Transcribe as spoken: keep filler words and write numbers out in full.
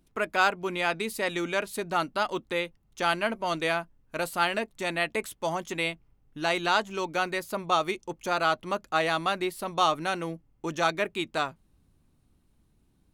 ਪ੍ਰਕਾਰ ਬੁਨਿਆਦੀ ਸੈਲਿਊਲਰ ਸਿਧਾਂਤਾਂ ਉੱਤੇ ਚਾਨਣ ਪਾਉਂਦਿਆਂ ਰਸਾਇਣਕ ਜੈਨੇਟਿਕਸ ਪਹੁੰਚ ਨੇ ਲਾਇਲਾਜ ਲੋਗਾਂ ਦੇ ਸੰਭਾਵੀ ਉਪਚਾਰਾਤਮਕ ਆਯਾਮਾਂ ਦੀ ਸੰਭਾਵਨਾ ਨੂੰ ਉਜਾਗਰ ਕੀਤਾ।